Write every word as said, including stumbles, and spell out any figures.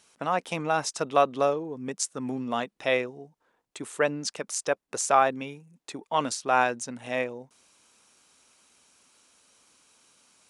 When I came last to Ludlow, amidst the moonlight pale, two friends kept step beside me, two honest lads in Hale.